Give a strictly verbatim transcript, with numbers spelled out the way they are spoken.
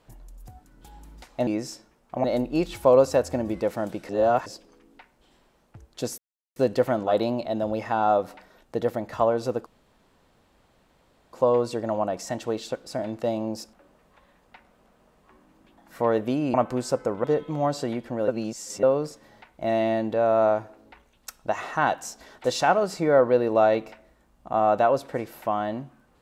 And these, and each photo set's going to be different because just the different lighting, and then we have the different colors of the clothes. You're going to want to accentuate certain things. For these, you want to boost up the a bit more so you can really see those. And uh, the hats, the shadows here I really like. Uh, that was pretty fun.